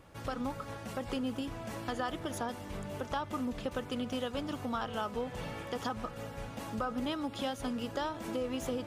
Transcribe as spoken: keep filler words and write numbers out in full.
प्रमुख प्रतिनिधि हजारी प्रसाद, प्रतापपुर मुख्य प्रतिनिधि रविंद्र कुमार राबो तथा बभने मुखिया संगीता देवी सहित